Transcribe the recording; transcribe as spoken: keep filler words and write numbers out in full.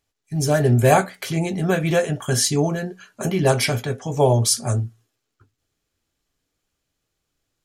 In seinem Werk klingen immer wieder Impressionen an die Landschaft der Provence an.